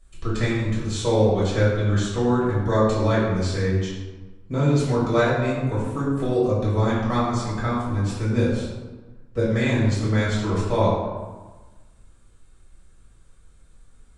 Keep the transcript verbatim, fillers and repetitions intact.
pertaining to the soul which have been restored and brought to light in this age, none is more gladdening or fruitful of divine promise and confidence than this, that man is the master of thought.